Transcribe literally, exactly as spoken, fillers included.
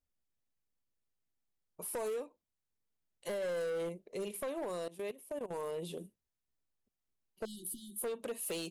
Foi o. É, ele foi um anjo, ele foi um anjo. Foi, foi o prefeito.